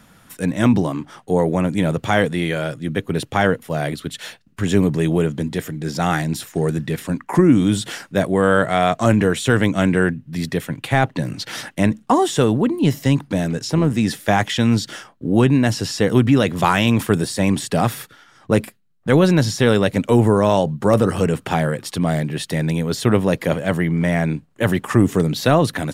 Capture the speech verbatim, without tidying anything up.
an emblem or one of, you know, the pirate, the, uh, the ubiquitous pirate flags, which presumably would have been different designs for the different crews that were uh, under serving under these different captains. And also, wouldn't you think, Ben, that some of these factions wouldn't necessarily would be like vying for the same stuff? Like, there wasn't necessarily like an overall brotherhood of pirates, to my understanding. It was sort of like a every man, every crew for themselves kind of